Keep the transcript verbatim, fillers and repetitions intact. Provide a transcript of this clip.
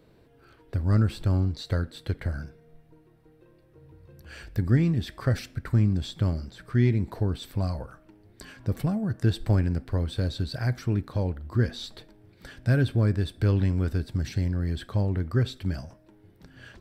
The runner stone starts to turn. The grain is crushed between the stones, creating coarse flour. The flour at this point in the process is actually called grist. That is why this building with its machinery is called a grist mill.